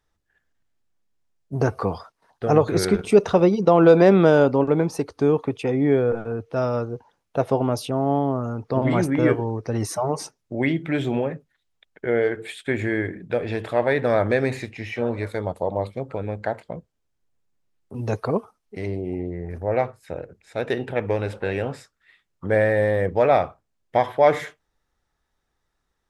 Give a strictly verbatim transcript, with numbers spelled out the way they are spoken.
D'accord. Alors, Donc, est-ce que euh, tu as travaillé dans le même, euh, dans le même secteur que tu as eu euh, ta, ta formation, euh, ton oui, oui, master euh, ou ta licence? oui, plus ou moins, euh, puisque je, dans- j'ai travaillé dans la même institution où j'ai fait ma formation pendant quatre ans. D'accord. Et voilà, ça, ça a été une très bonne expérience. Mais voilà, parfois,